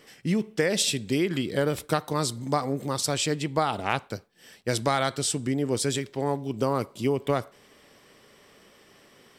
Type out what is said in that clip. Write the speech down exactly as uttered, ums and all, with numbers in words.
E o teste dele era ficar com as, uma sachê de barata. E as baratas subindo em você, a gente põe um algodão aqui, eu tô aqui.